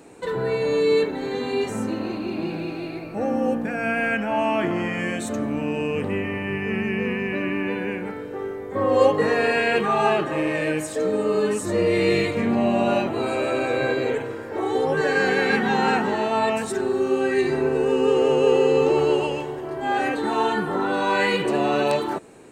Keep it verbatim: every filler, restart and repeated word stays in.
We may see. Open our ears to hear. Open our lips to speak your word. Open our hearts to you. Let your mind of